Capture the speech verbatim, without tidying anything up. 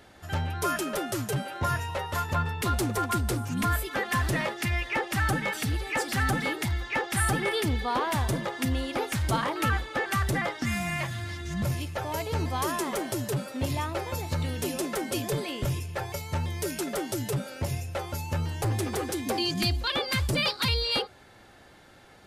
DJ पर